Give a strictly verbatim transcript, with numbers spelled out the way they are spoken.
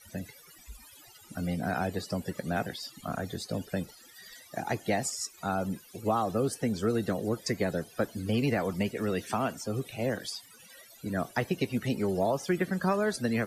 I think. I mean, I, I just don't think it matters. I just don't think, I guess, um, wow, those things really don't work together, but maybe that would make it really fun. So who cares? You know, I think if you paint your walls three different colors and then you have